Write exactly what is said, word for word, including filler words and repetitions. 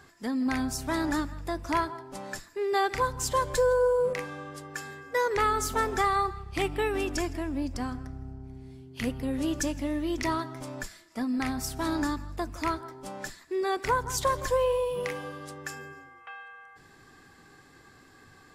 The mouse ran up the clock, the clock struck two. The mouse ran down, hickory dickory dock. Hickory dickory dock, the mouse ran up the clock, the clock struck three.